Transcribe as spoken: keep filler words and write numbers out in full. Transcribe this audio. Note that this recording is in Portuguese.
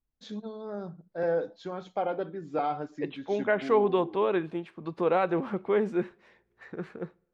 Tinha, é, tinha umas paradas bizarras, É assim, de tipo um cachorro tipo. doutor, ele tem tipo doutorado em alguma coisa.